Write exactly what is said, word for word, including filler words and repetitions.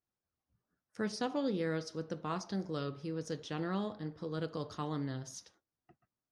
For several years with the "Boston Globe" he was a general and political columnist.